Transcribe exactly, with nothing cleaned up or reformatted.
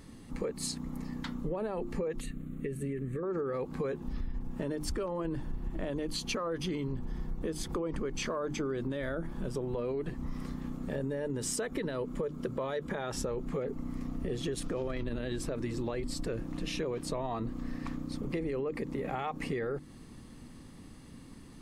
puts. One output is the inverter output, and it's going and it's charging, it's going to a charger in there as a load. And then the second output, the bypass output, is just going, and I just have these lights to, to show it's on. So I'll give you a look at the app here.